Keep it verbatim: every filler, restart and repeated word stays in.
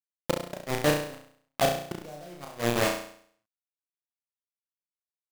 ज़्यादा ही भाव होगा।